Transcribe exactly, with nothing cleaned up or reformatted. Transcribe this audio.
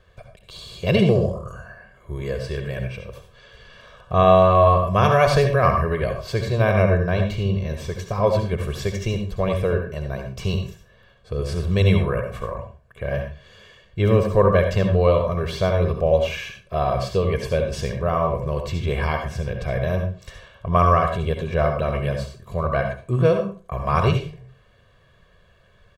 Kenny Moore, who he has the advantage of. Uh, Amon-Ra Saint Brown, here we go. sixty-nine hundred, nineteen, and six thousand. Good for sixteenth, twenty-third, and nineteenth. So this is mini Renfrow, okay? Even with quarterback Tim Boyle under center, the ball sh- uh, still gets fed to Saint Brown with no T J Hockenson at tight end. Amon-Ra can get the job done against cornerback Ugo Amadi.